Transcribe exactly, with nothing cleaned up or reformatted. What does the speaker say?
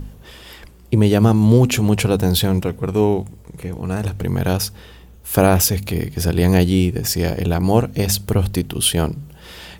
Y me llama mucho, mucho la atención. Recuerdo que una de las primeras frases que, que salían allí decía: el amor es prostitución.